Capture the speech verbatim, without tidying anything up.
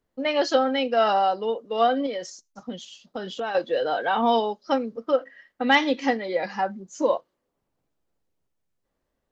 那个时候那个罗罗恩也是很很帅，我觉得，然后赫赫赫曼尼看着也还不错。